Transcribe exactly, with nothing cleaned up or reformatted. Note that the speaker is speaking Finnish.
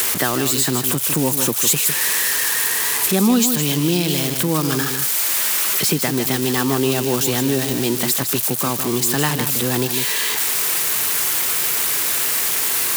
Sitä olisi sanottu tuoksuksi. Ja muistojen mieleen tuomana sitä, mitä minä monia vuosia myöhemmin tästä pikkukaupungista lähdettyäni